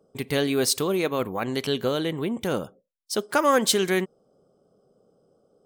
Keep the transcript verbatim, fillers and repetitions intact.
to tell you a story about one little girl in winter. So come on, children.